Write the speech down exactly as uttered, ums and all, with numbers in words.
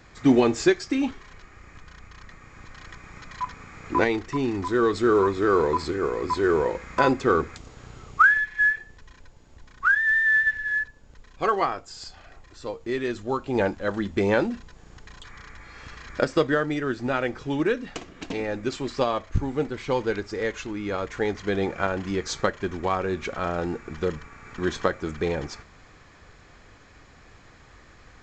Let's do one sixty. nineteen zero zero zero zero zero. Enter. one hundred watts. So it is working on every band. S W R meter is not included, and this was uh, proven to show that it's actually uh, transmitting on the expected wattage on the respective bands.